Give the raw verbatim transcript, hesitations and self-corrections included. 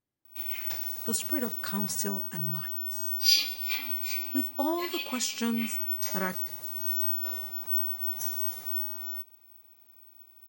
the spirit of counsel and might, with all the questions that are